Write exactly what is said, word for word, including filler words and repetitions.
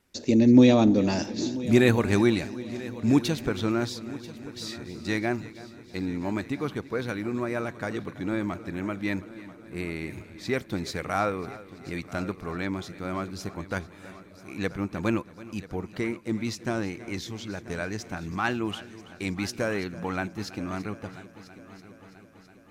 tienen muy abandonadas. Mire, Jorge William, muchas personas llegan en momenticos que puede salir uno ahí a la calle, porque uno debe mantener más bien, eh, cierto, encerrado y evitando problemas y todo demás de este contagio. Y le preguntan, bueno, ¿y por qué en vista de esos laterales tan malos, en vista de volantes que no dan resultado?